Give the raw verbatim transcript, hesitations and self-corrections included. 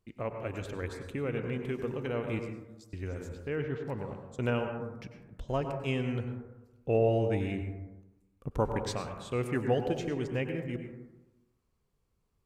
Oh, I just erased the Q. I didn't mean to, but look at how easy to do that is. There's your formula. So now plug in all the appropriate signs. So if your voltage here was negative, you